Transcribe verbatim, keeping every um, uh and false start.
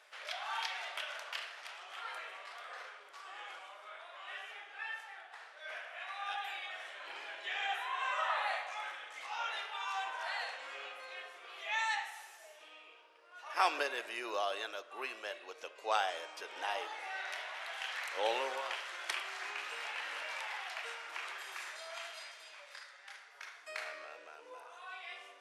How many of you are in agreement with the choir tonight? Only one.